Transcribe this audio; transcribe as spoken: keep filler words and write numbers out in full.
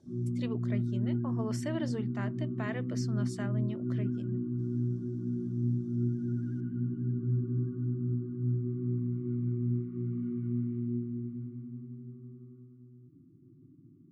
міністрів України оголосив результати перепису населення України.